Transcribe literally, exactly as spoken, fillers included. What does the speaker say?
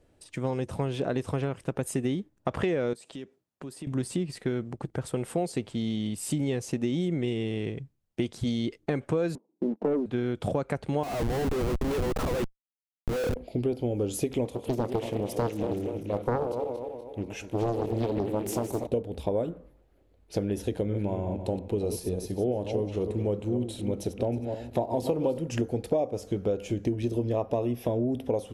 Si tu vas en étranger, à l'étranger alors que tu n'as pas de C D I. Après, euh, ce qui est possible aussi, ce que beaucoup de personnes font, c'est qu'ils signent un C D I, mais et qui imposent une pause de trois quatre mois avant de revenir au travail. Ouais, complètement. Bah, je sais que l'entreprise dans laquelle je fais mon stage me l'accorde. Donc je pourrais revenir le vingt-cinq octobre au travail. Ça me laisserait quand même un temps de pause assez, assez gros, hein, tu vois, que j'aurai tout le mois d'août, le mois de septembre. Enfin, en soi, le mois d'août, je le compte pas parce que bah, tu es obligé de revenir à Paris fin août pour la